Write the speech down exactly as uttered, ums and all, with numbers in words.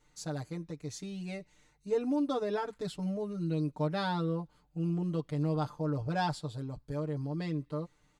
a la gente que sigue, y el mundo del arte es un mundo enconado, un mundo que no bajó los brazos en los peores momentos,